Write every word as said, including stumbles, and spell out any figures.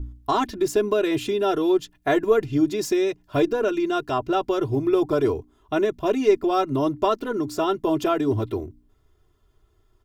આઠ ડિસેમ્બર એંશીના રોજ, એડવર્ડ હ્યુજીસે હૈદર અલીના કાફલા પર હુમલો કર્યો અને ફરી એકવાર નોંધપાત્ર નુકસાન પહોંચાડ્યું હતું.